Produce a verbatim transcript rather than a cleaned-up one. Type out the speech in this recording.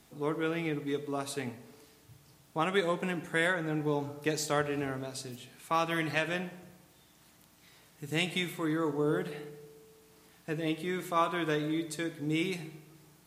Lord willing, it'll be a blessing. Why don't we open in prayer and then we'll get started in our message. Father in heaven, I thank you for your word. I thank you, Father, that you took me,